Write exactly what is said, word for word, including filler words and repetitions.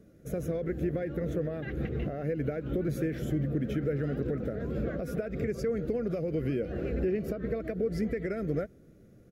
Essa obra que vai transformar a realidade de todo esse eixo sul de Curitiba, da região metropolitana. A cidade cresceu em torno da rodovia e a gente sabe que ela acabou desintegrando, né?